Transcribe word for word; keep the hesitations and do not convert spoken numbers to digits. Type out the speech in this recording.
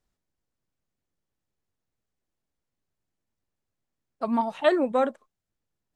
طب ما هو حلو برضه.